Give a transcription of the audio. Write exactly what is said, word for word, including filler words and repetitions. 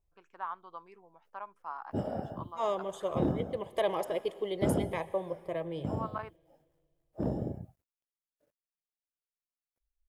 راجل كده عنده ضمير ومحترم، فاكيد ان شاء الله اه هتبقى ما شاء كويسه. الله، انت محترمه اصلا، اكيد كل الناس اللي انت عارفاهم اه محترمين. والله.